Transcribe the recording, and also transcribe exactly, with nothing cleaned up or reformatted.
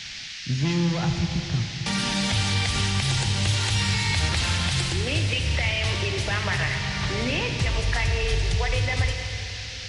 Zéro Africa. Music time in Bambara. Ne jamukanye wade damari.